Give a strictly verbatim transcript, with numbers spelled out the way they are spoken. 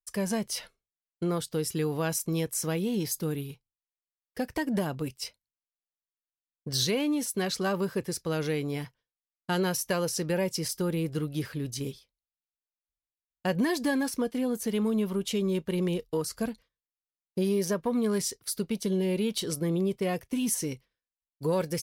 сказать, но что, если у вас нет своей истории? Как тогда быть? Дженнис нашла выход из положения. Она стала собирать истории других людей. Однажды она смотрела церемонию вручения премии «Оскар», и ей запомнилась вступительная речь знаменитой актрисы, гордость